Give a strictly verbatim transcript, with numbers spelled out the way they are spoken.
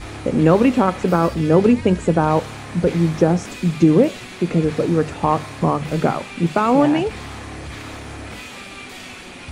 that nobody talks about, nobody thinks about, but you just do it because it's what you were taught long ago. You following yeah. me?